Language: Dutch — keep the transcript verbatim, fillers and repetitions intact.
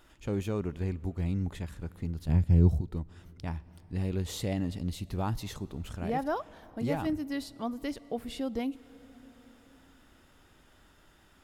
Sowieso door het hele boek heen moet ik zeggen dat ik vind dat ze eigenlijk heel goed om, ja, de hele scènes en de situaties goed omschrijft. Ja wel? Want ja. Jij vindt het dus, want het is officieel denk ik